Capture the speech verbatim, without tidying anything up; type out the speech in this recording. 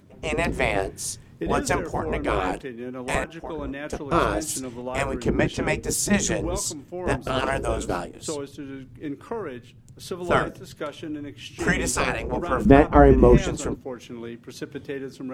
in advance it what's important to God and to us, and we commit to make decisions that honor those values. So as to encourage civilized discussion and exchange. Pre-deciding will prevent our emotions from, unfortunately, precipitated some